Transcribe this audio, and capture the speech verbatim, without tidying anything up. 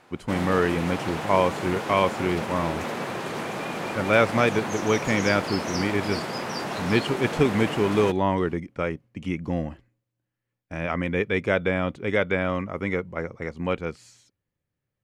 between Murray and Mitchell all series, all series long. And last night, the, the, what it came down to for me, it just Mitchell. It took Mitchell a little longer to like to get going. And I mean, they, they got down. They got down. I think by like as much as